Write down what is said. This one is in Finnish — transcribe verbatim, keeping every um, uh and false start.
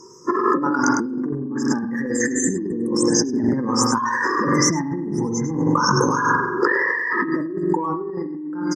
takaisin puhumasta kriisistä siitä pelosta, että sä voisi loukkaantua. Mutta viikkoa myöhemmin